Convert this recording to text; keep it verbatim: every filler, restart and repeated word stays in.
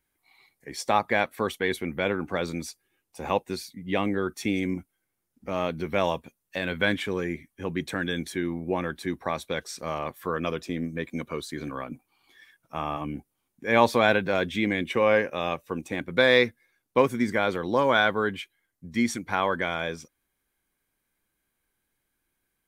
a stopgap first baseman, veteran presence to help this younger team uh, develop. And eventually he'll be turned into one or two prospects uh, for another team making a postseason run. Um, they also added uh, Ji-Man Choi uh, from Tampa Bay. Both of these guys are low average, decent power guys.